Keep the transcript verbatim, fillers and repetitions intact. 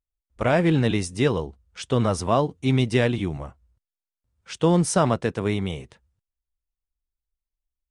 Правильно ли сделал, что назвал имя Диальюма? Что он сам от этого имеет?